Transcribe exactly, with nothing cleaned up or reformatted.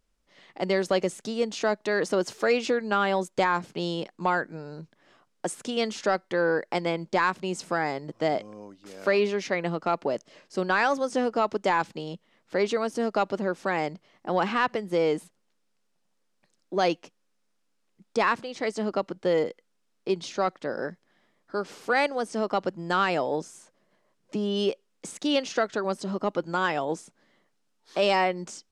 And there's like a ski instructor. So it's Frasier, Niles, Daphne, Martin, a ski instructor, and then Daphne's friend that oh, yeah. Frasier's trying to hook up with. So Niles wants to hook up with Daphne. Frasier wants to hook up with her friend. And what happens is, like, Daphne tries to hook up with the instructor. Her friend wants to hook up with Niles. The ski instructor wants to hook up with Niles. And